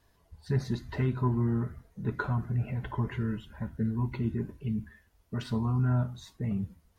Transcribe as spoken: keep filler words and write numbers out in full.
Since its takeover, the company headquarters have been located in Barcelona, Spain.